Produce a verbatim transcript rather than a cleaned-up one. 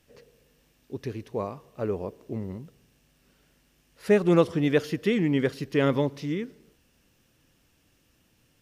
au territoire, à l'Europe, au monde. Faire de notre université une université inventive,